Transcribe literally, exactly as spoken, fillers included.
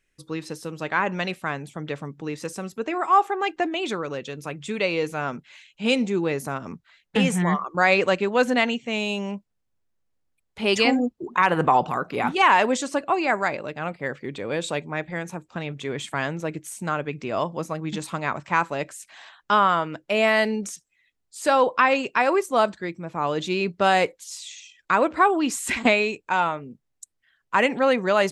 belief systems. Like I had many friends from different belief systems, but they were all from like the major religions, like Judaism, Hinduism, mm-hmm. Islam, right? Like it wasn't anything pagan, Too out of the ballpark. Yeah. Yeah. It was just like, oh yeah, right. Like, I don't care if you're Jewish. Like my parents have plenty of Jewish friends. Like it's not a big deal. It wasn't like we just hung out with Catholics. Um, and so I, I always loved Greek mythology, but I would probably say, um, I didn't really realize